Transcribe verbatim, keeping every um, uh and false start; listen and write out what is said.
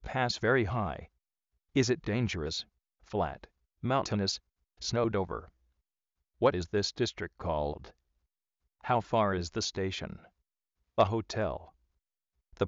Pass very high. Is it dangerous? Flat, mountainous, snowed over. What is this district called? How far is the station? A hotel. The